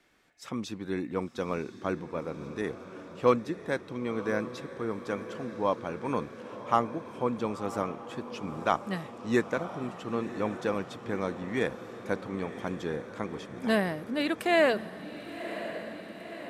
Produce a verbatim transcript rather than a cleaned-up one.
삼십일 일 영장을 발부받았는데요. 현직 대통령에 대한 체포영장 청구와 발부는 한국 헌정사상 최초입니다. 네. 이에 따라 공수처는 영장을 집행하기 위해 대통령 관저에 간 것입니다. 네, 근데 이렇게